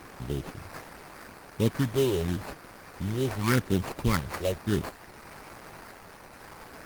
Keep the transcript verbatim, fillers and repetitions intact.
Listen. What you do is, you walk a reference class like this.